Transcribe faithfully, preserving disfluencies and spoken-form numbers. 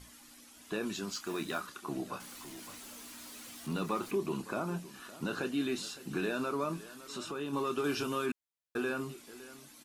Темзинского яхт-клуба. На борту Дункана находились Гленарван со своей молодой женой Элен,